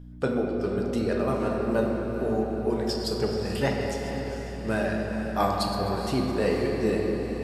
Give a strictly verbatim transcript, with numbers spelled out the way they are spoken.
en motor med delarna, men, men och, och liksom så att det är rätt med allt som kommer till, det är ju det